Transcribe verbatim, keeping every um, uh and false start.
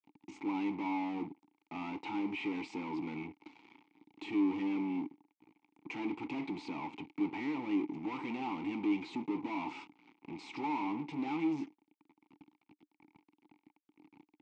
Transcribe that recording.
slime ball uh, timeshare salesman to him trying to protect himself, to apparently working out and him being super buff and strong, to now he's